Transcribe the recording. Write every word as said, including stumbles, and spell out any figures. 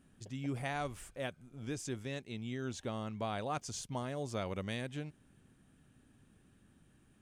do you have at this event in years gone by? Lots of smiles, I would imagine.